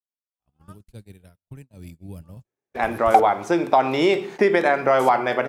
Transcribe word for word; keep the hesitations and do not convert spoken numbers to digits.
มนุษย์ก็เกิดขึ้นเอาอีกวัวเนาะ Android One ซึ่งตอนนี้ที่เป็น Android One ในประเทศ